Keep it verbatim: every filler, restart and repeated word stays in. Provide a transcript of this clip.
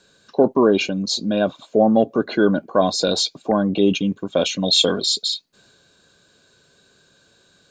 Corporations may have a formal procurement process before engaging professional services.